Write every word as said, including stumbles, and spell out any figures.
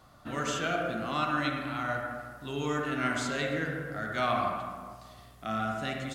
Worship and honoring our Lord and our Savior, our God. Uh, thank you